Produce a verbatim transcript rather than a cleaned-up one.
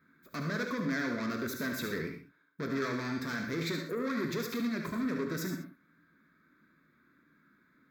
A medical marijuana dispensary. Whether you're a long-time patient or you're just getting acquainted with this